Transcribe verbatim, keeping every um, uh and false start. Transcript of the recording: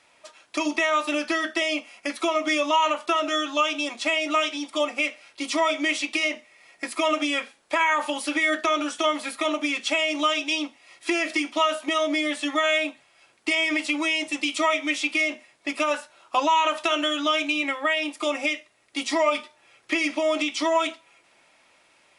two thousand thirteen, it's going to be a lot of thunder, lightning, and chain lightning. It's going to hit Detroit, Michigan. It's going to be a powerful, severe thunderstorms. It's going to be a chain lightning, fifty plus millimeters of rain, damaging winds in Detroit, Michigan, because a lot of thunder, lightning, and rain is going to hit Detroit. People in Detroit,